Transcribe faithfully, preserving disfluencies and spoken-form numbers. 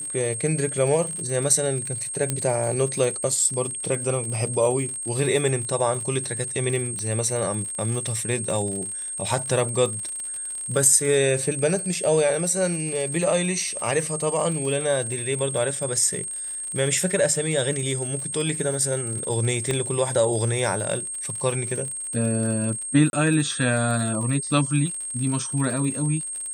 كندريك لامار، زي مثلا كان في التراك بتاع نوت لايك اس، برضو التراك ده انا بحبه قوي. وغير امينيم طبعا، كل تراكات امينيم زي مثلا ام نوت افريد، او او حتى راب جاد. بس في البنات مش قوي، يعني مثلا بيلي ايليش عارفها طبعا، ولانا ديل ري برضو عارفها، بس ما مش فاكر اسامي اغاني ليهم. ممكن تقول لي كده مثلا اغنيتين لكل واحده، او اغنيه على الاقل فكرني كده. آه بيل ايليش، آه، اغنيه لافلي دي مشهوره قوي قوي.